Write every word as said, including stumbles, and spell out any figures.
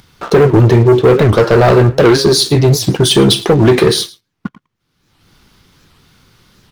El contingut web en català d'empreses i d'institucions públiques.